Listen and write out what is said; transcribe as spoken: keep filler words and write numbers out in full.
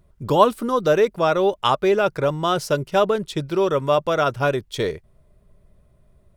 ગોલ્ફનો દરેક વારો આપેલા ક્રમમાં સંખ્યાબંધ છિદ્રો રમવા પર આધારિત છે.